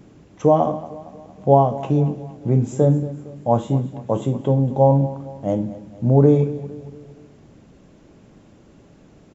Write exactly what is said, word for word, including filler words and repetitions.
Chua Phua Kim, Vincent Hoisington and Murray